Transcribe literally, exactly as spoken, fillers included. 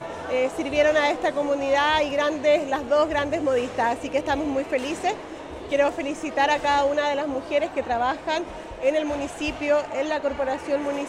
Eh, sirvieron a esta comunidad y grandes, las dos grandes modistas, así que estamos muy felices. Quiero felicitar a cada una de las mujeres que trabajan en el municipio, en la corporación municipal.